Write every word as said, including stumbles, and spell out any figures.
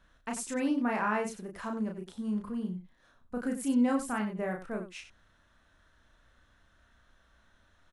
I strained my eyes for the coming of the king and queen, but could see no sign of their approach.